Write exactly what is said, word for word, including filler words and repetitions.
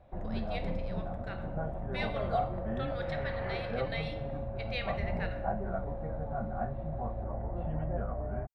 ko e jeetati e waxtu kala peewol ngol tolno capanɗe nayi e nayi e temedere kala